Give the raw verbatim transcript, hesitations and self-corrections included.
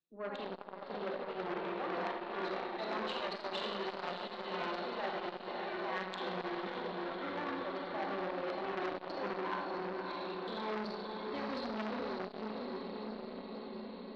working with the I launched our social media site in back in February of two thousand, and there was no